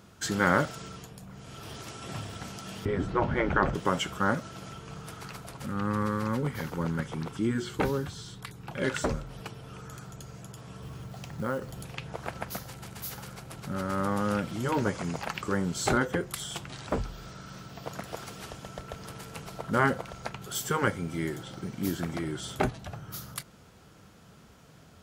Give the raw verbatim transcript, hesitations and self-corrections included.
Fixing that. Gears, not handcraft a bunch of crap. Uh, we had one making gears for us. Excellent. No. Uh, you're making green circuits. No. Still making gears. Using gears.